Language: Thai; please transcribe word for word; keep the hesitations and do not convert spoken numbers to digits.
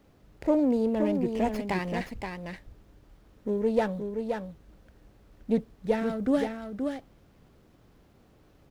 พรุ่งนี้มาเรียนหยุดราชการนะนะรู้หรือยังรู้หรือยังหยุดยาวด้วยยาวด้วย